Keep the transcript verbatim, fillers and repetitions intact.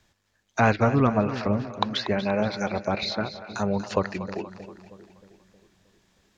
Es va dur la mà al front com si anara a esgarrapar-se amb un fort impuls.